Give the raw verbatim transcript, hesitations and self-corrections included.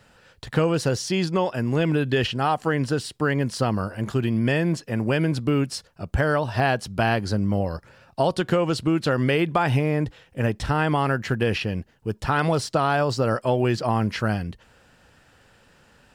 Tecovas has seasonal and limited edition offerings this spring and summer, including men's and women's boots, apparel, hats, bags, and more. All Tecovas boots are made by hand in a time-honored tradition with timeless styles that are always on trend.